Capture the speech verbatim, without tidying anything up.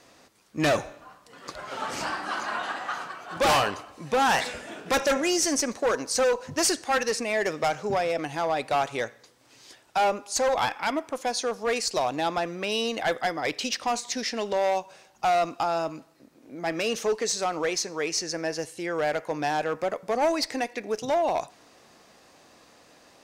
No. Darn. But, but the reason's important. So this is part of this narrative about who I am and how I got here. Um, so I, I'm a professor of race law. Now my main, I, I, I teach constitutional law. Um, um, my main focus is on race and racism as a theoretical matter, but, but always connected with law.